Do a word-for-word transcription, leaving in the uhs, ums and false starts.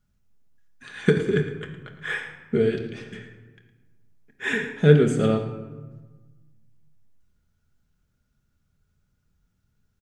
ماشي. حلو الصراحة.